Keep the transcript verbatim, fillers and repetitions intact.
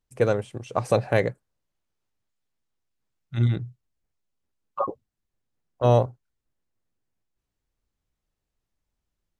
كده مش مش احسن حاجه. امم. اه.